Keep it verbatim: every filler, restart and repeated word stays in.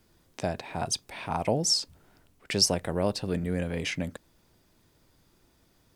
that has paddles, which is like a relatively new innovation.